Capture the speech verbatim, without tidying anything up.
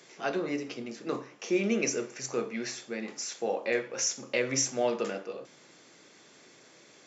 I don't really think caning no caning is a physical abuse when it's for every every small little matter